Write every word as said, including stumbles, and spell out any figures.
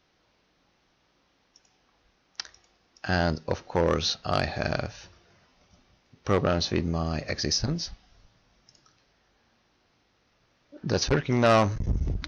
And of course I have problems with my existence. That's working now.